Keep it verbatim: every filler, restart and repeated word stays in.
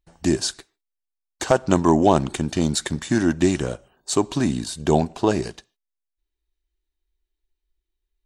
Disk. Cut number one contains computer data, so please don't play it.